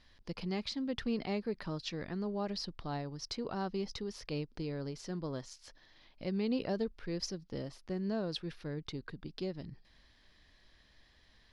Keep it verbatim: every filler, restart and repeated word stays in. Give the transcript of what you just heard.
The connection between agriculture and the water supply was too obvious to escape the early symbolists, and many other proofs of this than those referred to could be given.